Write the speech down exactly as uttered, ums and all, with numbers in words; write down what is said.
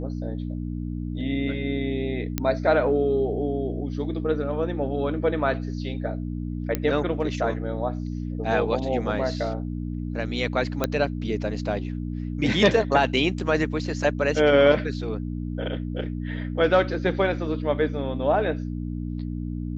bastante, cara. E... Mas, cara, o, o, o jogo do Brasileirão eu animou. Vou muito animado de assistir, hein, cara. Faz tempo não, que eu não vou no estádio mesmo. Nossa, eu é, vou, eu gosto vamos, demais. Pra mim é quase que uma terapia estar no estádio. Me irrita lá dentro, mas depois você sai parece que é uma pessoa. Mas você foi nessas últimas vezes no, no Allianz?